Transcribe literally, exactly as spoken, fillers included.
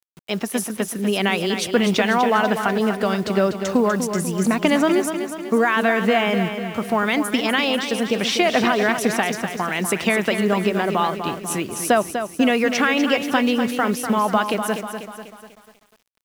emphasis if it's in the N I H, but in general, a lot of the funding is going to go towards disease mechanisms rather than performance. The N I H doesn't give a shit about your exercise performance. It cares that you don't get metabolic disease. So, you know, you're trying to get funding from small buckets of